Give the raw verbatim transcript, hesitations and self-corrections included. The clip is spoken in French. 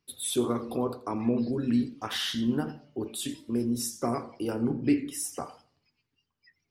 se rencontre en Mongolie, en Chine, au Turkménistan et en Ouzbékistan.